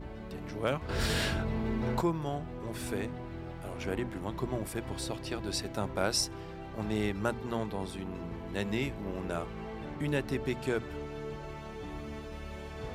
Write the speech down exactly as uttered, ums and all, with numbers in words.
joueurs. Comment on fait, alors je vais aller plus loin, comment on fait pour sortir de cette impasse? On est maintenant dans une année où on a une A T P Cup